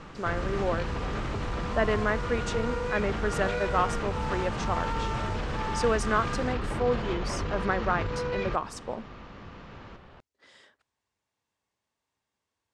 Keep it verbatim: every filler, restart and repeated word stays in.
my reward, that in my preaching I may present the gospel free of charge, so as not to make full use of my right in the gospel.